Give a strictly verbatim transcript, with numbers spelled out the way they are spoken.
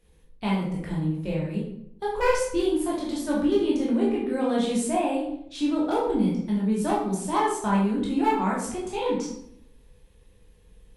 added the cunning fairy. "Of course, being such a disobedient and wicked girl as you say, she will open it, and the result will satisfy you to your heart's content."